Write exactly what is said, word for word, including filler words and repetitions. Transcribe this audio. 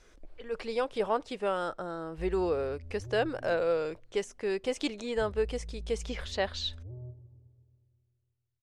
Et le client qui rentre, qui veut un, un vélo euh, custom, euh, qu'est-ce que qu'est-ce qu'il guide un peu? Qu'est-ce qu'il qu'est-ce qu'il recherche?